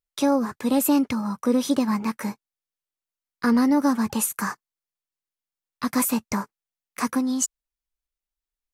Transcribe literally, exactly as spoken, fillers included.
今日はプレゼントを贈る日ではなく、天の川ですか？赤セット、確認し、